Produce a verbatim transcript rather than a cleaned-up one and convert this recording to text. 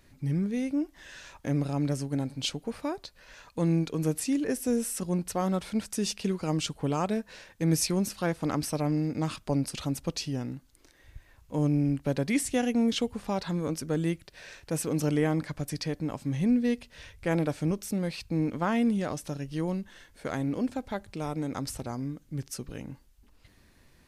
Nimwegen im Rahmen der sogenannten Schokofahrt. Und unser Ziel ist es, rund zweihundertfünfzig Kilogramm Schokolade emissionsfrei von Amsterdam nach Bonn zu transportieren. Und bei der diesjährigen Schokofahrt haben wir uns überlegt, dass wir unsere leeren Kapazitäten auf dem Hinweg gerne dafür nutzen möchten, Wein hier aus der Region für einen Unverpacktladen in Amsterdam mitzubringen.